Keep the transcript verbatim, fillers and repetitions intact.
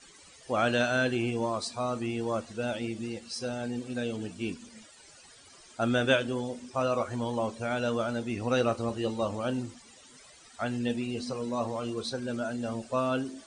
وعلى آله وأصحابه وأتباعه بإحسان إلى يوم الدين. أما بعد، قال رحمه الله تعالى: وعن أبي هريرة رضي الله عنه عن النبي صلى الله عليه وسلم أنه قال: